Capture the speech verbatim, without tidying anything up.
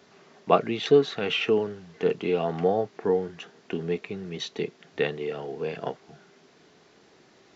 but research has shown that they are more prone to making mistakes than they are aware of